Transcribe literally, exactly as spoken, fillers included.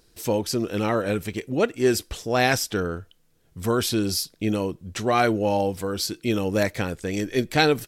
folks and, and our edification, what is plaster versus, you know, drywall versus, you know, that kind of thing? It, it kind of